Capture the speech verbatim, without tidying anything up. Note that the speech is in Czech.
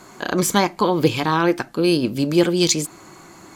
My jsme jako vyhráli takový výběrový řízení.